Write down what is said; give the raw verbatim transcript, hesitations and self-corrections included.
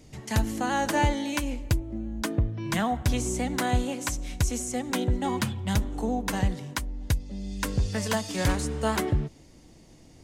Tafadhali, na ukisema yes, sisemi no, nakubali. Penzi la kirasta